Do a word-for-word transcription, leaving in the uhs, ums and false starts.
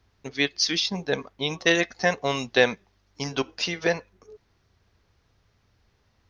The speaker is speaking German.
wird zwischen dem indirekten und dem induktiven